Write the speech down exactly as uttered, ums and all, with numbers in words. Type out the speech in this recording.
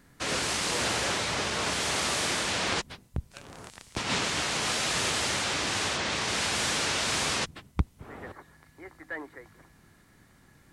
Есть питание чайки?